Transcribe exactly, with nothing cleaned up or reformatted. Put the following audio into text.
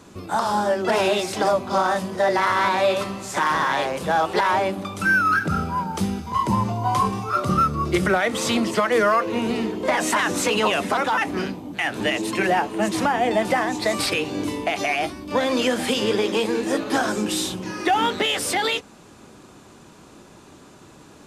Always look on the light side of life. If life seems jolly rotten, there's something you've forgotten. And that's to laugh and smile and dance and sing. When you're feeling in the dumps, don't be silly.